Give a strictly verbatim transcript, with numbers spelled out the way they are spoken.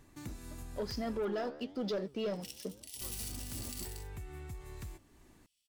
उसने बोला कि तू जलती है मुझसे।